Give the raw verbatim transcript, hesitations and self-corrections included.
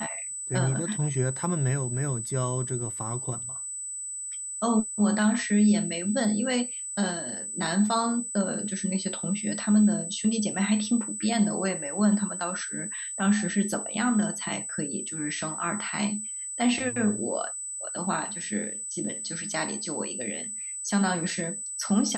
对，你的同学他们没有没有交这个罚款吗？哦，我当时也没问，因为呃，南方的就是那些同学，他们的兄弟姐妹还挺普遍的，我也没问他们当时当时是怎么样的才可以就是生二胎。但是哦我我的话就是基本就是家里就我一个人，相当于是从小。